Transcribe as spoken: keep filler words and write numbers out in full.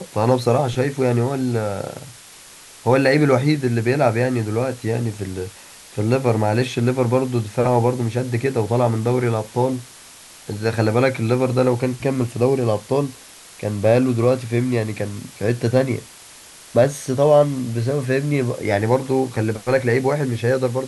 فانا بصراحه شايفه يعني هو ال- هو اللعيب الوحيد اللي بيلعب يعني دلوقتي يعني في ال... في الليفر. معلش الليفر برضه دفاعه برضه مش قد كده، وطالع من دوري الابطال. ده خلي بالك الليفر ده لو كان كمل في دوري الابطال كان بقاله دلوقتي فاهمني، يعني كان في حته تانية. بس طبعا بسبب فاهمني يعني برضه خلي بالك لعيب واحد مش هيقدر برضه